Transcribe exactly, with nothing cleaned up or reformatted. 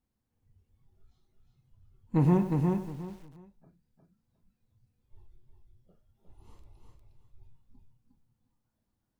Mm-hmm, mm-hmm, mm-hmm, mm-hmm.